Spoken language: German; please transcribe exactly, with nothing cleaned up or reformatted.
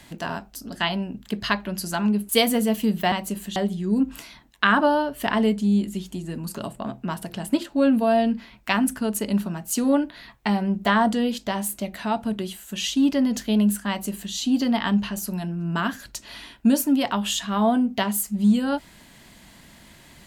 da reingepackt und zusammengefasst. Sehr, sehr, sehr viel Wert hier für Value. Aber für alle, die sich diese Muskelaufbau-Masterclass nicht holen wollen, ganz kurze Information. Ähm, dadurch, dass der Körper durch verschiedene Trainingsreize verschiedene Anpassungen macht, müssen wir auch schauen, dass wir